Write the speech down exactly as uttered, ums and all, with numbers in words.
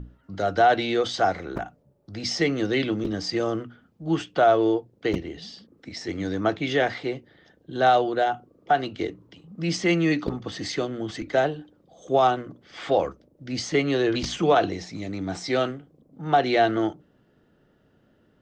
da Dario Sarla. Diseño de iluminación, Gustavo Pérez. Diseño de maquillaje, Laura Panichetti. Diseño y composición musical, Juan Ford. Diseño de visuales y animación, Mariano